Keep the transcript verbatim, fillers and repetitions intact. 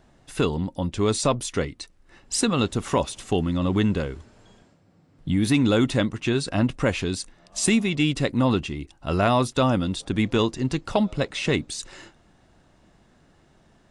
film onto a substrate, similar to frost forming on a window. Using low temperatures and pressures, C V D technology allows diamond to be built into complex shapes